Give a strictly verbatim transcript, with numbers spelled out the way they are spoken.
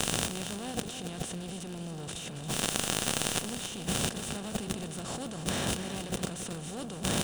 не желая подчиняться невидимому ловчему. Лучи, красноватые перед заходом, ныряли по косой в воду